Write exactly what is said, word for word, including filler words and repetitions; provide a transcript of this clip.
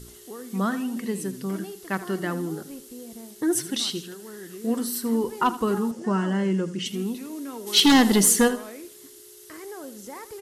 mai încrezător ca totdeauna. În sfârșit, ursul apăru cu alaiul obișnuit și adresă